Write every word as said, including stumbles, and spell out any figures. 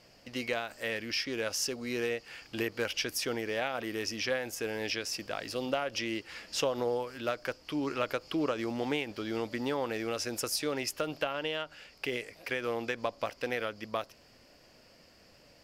La politica è riuscire a seguire le percezioni reali, le esigenze, le necessità. I sondaggi sono la cattura, la cattura di un momento, di un'opinione, di una sensazione istantanea che credo non debba appartenere al dibattito.